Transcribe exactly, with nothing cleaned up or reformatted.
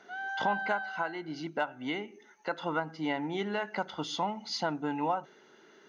trente-quatre allée des Éperviers, quatre-vingt-un mille quatre cents Saint-Benoît.